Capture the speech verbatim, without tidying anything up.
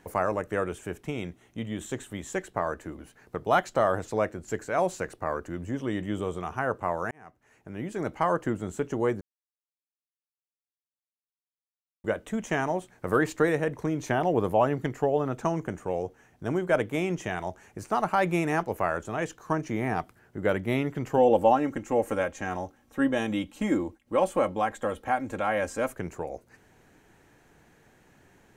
fire like the Artis fifteen, you'd use six V six power tubes, but Blackstar has selected six L six power tubes. Usually you'd use those in a higher power amp, and they're using the power tubes in such a way that we've got two channels, a very straight ahead clean channel with a volume control and a tone control, and then we've got a gain channel. It's not a high gain amplifier, it's a nice crunchy amp. We've got a gain control, a volume control for that channel, three band E Q. We also have Blackstar's patented I S F control.